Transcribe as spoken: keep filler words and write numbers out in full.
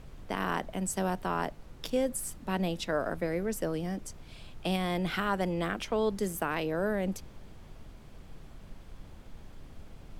that. And so I thought, kids by nature are very resilient and have a natural desire and